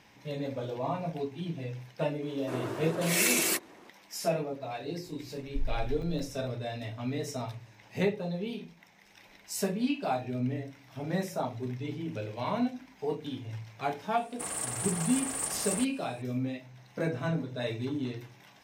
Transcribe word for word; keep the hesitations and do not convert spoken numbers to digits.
यानी बलवान होती है। तन्वी यानी है तन्वी, सर्वकार्येषु सभी कार्यों में, सर्वदा यानी हमेशा, है तन्वी सभी कार्यों में हमेशा बुद्धि ही बलवान होती है। अर्थात बुद्धि सभी कार्यों में प्रधान बताई गई है।